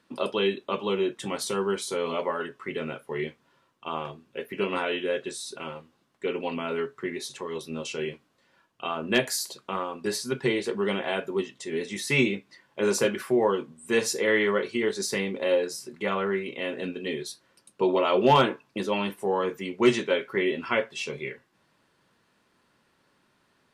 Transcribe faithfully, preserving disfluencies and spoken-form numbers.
upload upload it to my server, so I've already pre-done that for you. Um, if you don't know how to do that, just um, go to one of my other previous tutorials and they'll show you. Uh, next, um, this is the page that we're going to add the widget to. As you see, as I said before, this area right here is the same as gallery and in the news. But what I want is only for the widget that I created in Hype to show here.